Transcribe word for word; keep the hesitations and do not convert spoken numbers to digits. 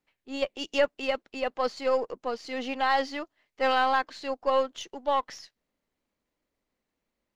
E, e, ia, ia, ia para o seu, para o seu ginásio, ter lá, lá com o seu coach o boxe.